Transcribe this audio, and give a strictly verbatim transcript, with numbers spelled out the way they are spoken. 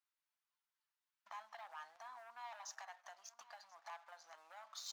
D'altra banda, una de les característiques notables del lloc